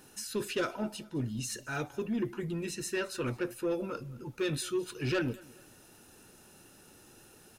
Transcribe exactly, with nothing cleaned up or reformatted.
Sophia Antipolis a produit le plugin nécessaire sur la plateforme open source Jalon.